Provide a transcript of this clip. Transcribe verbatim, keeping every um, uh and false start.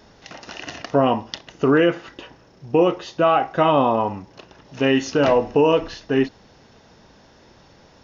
from thrift books dot com. They sell books. They